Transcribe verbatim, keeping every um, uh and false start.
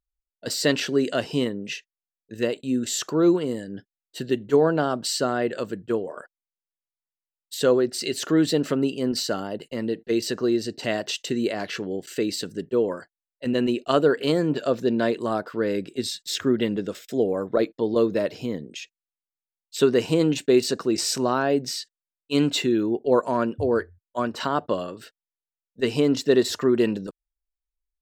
essentially a hinge that you screw in to the doorknob side of a door. So it's it screws in from the inside, and it basically is attached to the actual face of the door. And then the other end of the Nightlock rig is screwed into the floor right below that hinge. So the hinge basically slides into or on or on top of the hinge that is screwed into the